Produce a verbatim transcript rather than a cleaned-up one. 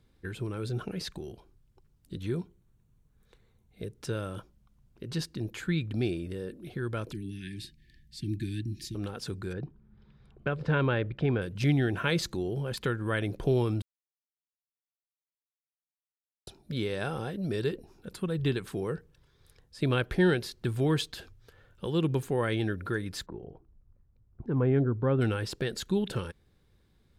when I was in high school. Did you? It uh, it just intrigued me to hear about their lives, some good, some not so good. About the time I became a junior in high school, I started writing poems. Yeah, I admit it. That's what I did it for. See, my parents divorced a little before I entered grade school, and my younger brother and I spent school time